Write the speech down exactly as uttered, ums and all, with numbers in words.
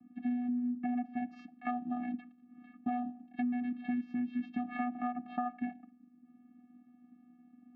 and benefits outlined. Well, in many cases, you still have out-of-pocket